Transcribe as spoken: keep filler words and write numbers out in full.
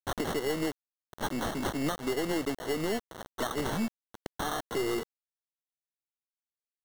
que ce Renault, une, une marque de Renault, donc Renault, la régie, a, euh,